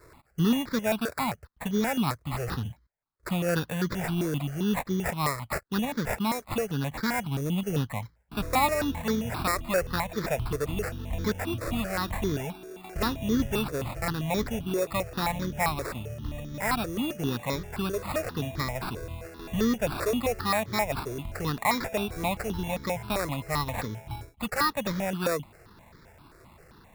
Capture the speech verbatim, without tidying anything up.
Use the weather app for the landmark position. Toyota urges you to use these roads whenever small children are traveling in the vehicle. The following three software practice activities will teach you how to write new business on a multi-vehicle family policy, add a new vehicle to an existing policy, move a single car policy to an all-state multi-vehicle family policy. The top of the hand road